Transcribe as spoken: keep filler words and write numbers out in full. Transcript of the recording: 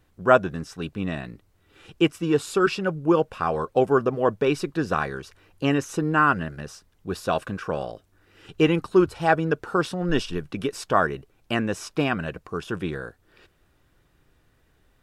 rather than sleeping in. It's the assertion of willpower over the more basic desires and is synonymous with self-control. It includes having the personal initiative to get started and the stamina to persevere.